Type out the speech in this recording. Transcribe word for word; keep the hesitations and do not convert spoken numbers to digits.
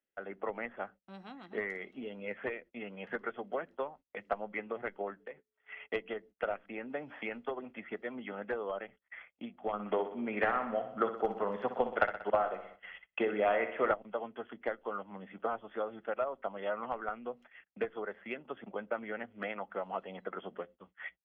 la ley promesa, uh-huh, uh-huh. Eh, y en ese y en ese presupuesto estamos viendo recortes eh, que trascienden ciento veintisiete millones de dólares, y cuando miramos los compromisos contractuales que había hecho la Junta de Control Fiscal con los municipios asociados y federados, estamos ya nos hablando de sobre ciento cincuenta millones menos que vamos a tener en este presupuesto.